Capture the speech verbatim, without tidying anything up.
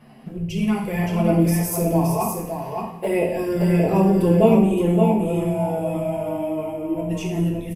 cugina che ha la mia stessa età e eh, ha avuto un bambino, un bambino, una decina di anni